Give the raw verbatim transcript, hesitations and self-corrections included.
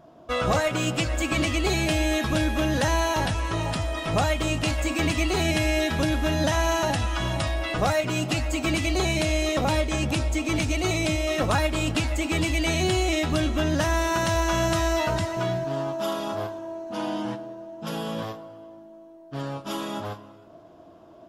होडी गिच गिली गिली बुलबुला, होडी गिच गिली गिली बुलबुला, होडी गिच गिली गिली, होडी गिच गिली गिली, होडी गिच गिली गिली बुलबुला।